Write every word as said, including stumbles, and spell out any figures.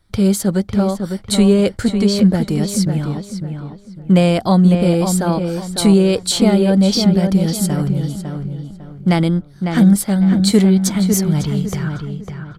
태에서부터 주의 붙드신 바 되었으며 내 어미 배에서 주의 취하여 내신 바 되었사오니 나는 항상 주를 찬송하리이다.